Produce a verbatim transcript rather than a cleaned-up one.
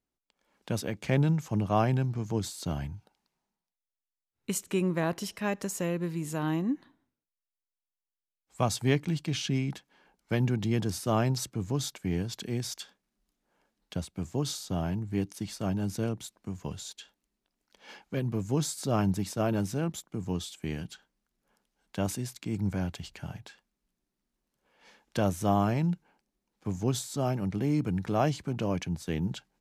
Das Erkennen von reinem Bewusstsein. Ist Gegenwärtigkeit dasselbe wie Sein? Was wirklich geschieht, wenn du dir des Seins bewusst wirst, ist, das Bewusstsein wird sich seiner selbst bewusst. Wenn Bewusstsein sich seiner selbst bewusst wird, das ist Gegenwärtigkeit. Da Sein, Bewusstsein und Leben gleichbedeutend sind,